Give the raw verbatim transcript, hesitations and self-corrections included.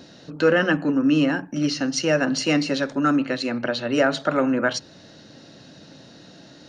Doctora en Economia, llicenciada en Ciències Econòmiques i Empresarials per la Universitat.